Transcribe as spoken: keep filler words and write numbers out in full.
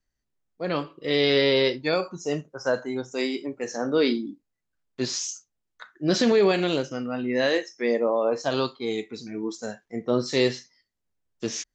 Bueno, eh, yo pues, em- o sea, te digo, estoy empezando y pues no soy muy bueno en las manualidades, pero es algo que pues me gusta. Entonces,